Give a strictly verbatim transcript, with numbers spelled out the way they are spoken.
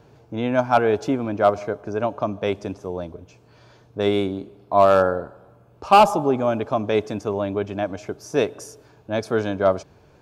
You need to know how to achieve them in JavaScript because they don't come baked into the language. They are possibly going to come baked into the language in ECMAScript six, the next version of JavaScript.